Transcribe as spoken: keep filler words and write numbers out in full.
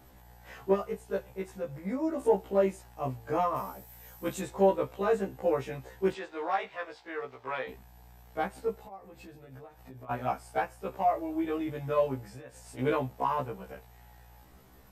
Well, it's the, it's the beautiful place of God, which is called the pleasant portion, which is the right hemisphere of the brain. That's the part which is neglected by us. That's the part where we don't even know exists. We don't bother with it.